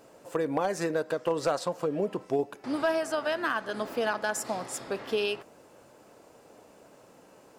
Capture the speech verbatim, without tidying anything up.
Falei, mais ainda que a atualização foi muito pouca. Não vai resolver nada no final das contas, porque